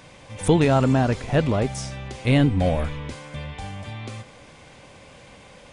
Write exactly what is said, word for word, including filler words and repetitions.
fully automatic headlights, and more.